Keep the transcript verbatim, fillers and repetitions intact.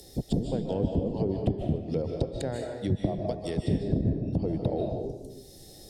請問我去屯門良德街要搭乜嘢車去到？